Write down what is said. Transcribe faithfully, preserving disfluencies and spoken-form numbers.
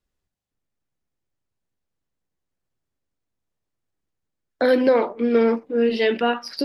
Euh, non, non, euh, j'aime pas. Surtout